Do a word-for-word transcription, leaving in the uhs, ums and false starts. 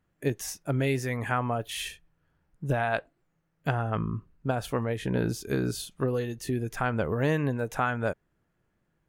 it's amazing how much that um, mass formation is is related to the time that we're in and the time that